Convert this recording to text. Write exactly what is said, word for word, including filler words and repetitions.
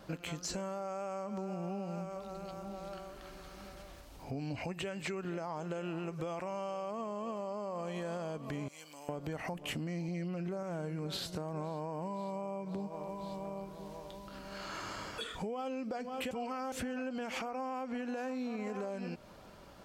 الكتاب هم حجج على البرايا بهم وبحكمهم لا يستراب. هو البكاء في المحراب ليلا